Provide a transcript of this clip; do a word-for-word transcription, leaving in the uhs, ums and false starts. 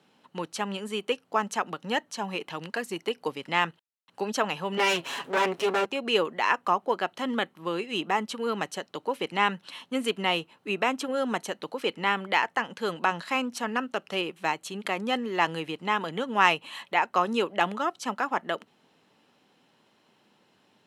một trong những di tích quan trọng bậc nhất trong hệ thống các di tích của Việt Nam. Cũng trong ngày hôm nay, đoàn kiều bào tiêu biểu đã có cuộc gặp thân mật với Ủy ban Trung ương Mặt trận Tổ quốc Việt Nam. Nhân dịp này, Ủy ban Trung ương Mặt trận Tổ quốc Việt Nam đã tặng thưởng bằng khen cho năm tập thể và chín cá nhân là người Việt Nam ở nước ngoài đã có nhiều đóng góp trong các hoạt động